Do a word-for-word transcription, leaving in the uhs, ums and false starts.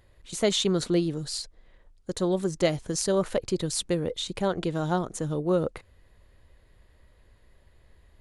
She says she must leave us, that her lover's death has so affected her spirit she can't give her heart to her work.